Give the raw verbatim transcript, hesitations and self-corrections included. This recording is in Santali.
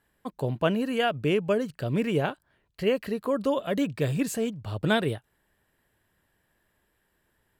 ᱠᱳᱢᱯᱟᱱᱤ ᱨᱮᱭᱟᱜ ᱵᱮᱼᱵᱟᱹᱲᱤᱡ ᱠᱟᱹᱢᱤ ᱨᱮᱭᱟᱜ ᱴᱨᱮᱠ ᱨᱮᱠᱚᱨᱰ ᱫᱚ ᱟᱹᱰᱤ ᱜᱟᱹᱦᱤᱨ ᱥᱟᱹᱦᱤᱡ ᱵᱷᱟᱵᱽᱱᱟ ᱨᱮᱭᱟᱜ ᱾